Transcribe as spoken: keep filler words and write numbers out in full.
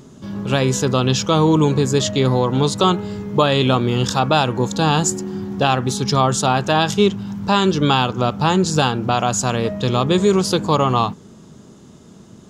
رئیس دانشگاه علوم پزشکی هرمزگان با اعلام این خبر گفته است در بیست و چهار ساعت اخیر پنج مرد و پنج زن بر اثر ابتلا به ویروس کرونا